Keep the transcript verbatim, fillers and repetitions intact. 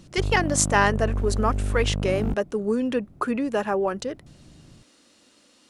Did he understand that it was not fresh game but the wounded kudu that I wanted?